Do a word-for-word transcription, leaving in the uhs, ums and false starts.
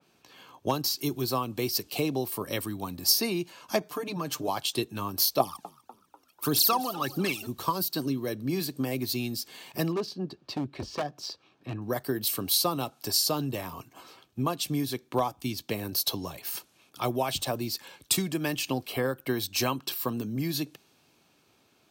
Once it was on basic cable for everyone to see, I pretty much watched it nonstop. For someone like me, who constantly read music magazines and listened to cassettes and records from sunup to sundown, Much Music brought these bands to life. I watched how these two-dimensional characters jumped from the music